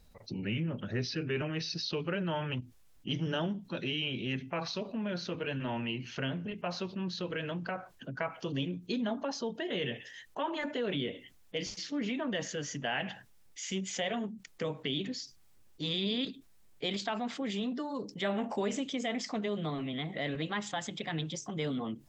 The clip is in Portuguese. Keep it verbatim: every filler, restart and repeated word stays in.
Leon receberam esse sobrenome. E não e ele passou com o meu sobrenome Franklin, passou com o sobrenome Cap, Capitolino e não passou o Pereira. Qual a minha teoria? Eles fugiram dessa cidade, se disseram tropeiros e eles estavam fugindo de alguma coisa e quiseram esconder o nome, né? Era bem mais fácil antigamente de esconder o nome.